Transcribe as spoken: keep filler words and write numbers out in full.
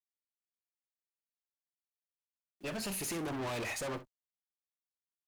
يا باشا الفيسيه ده موبايل حسابك.